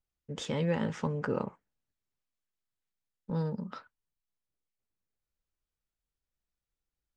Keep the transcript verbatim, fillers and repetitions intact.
田园风格。嗯，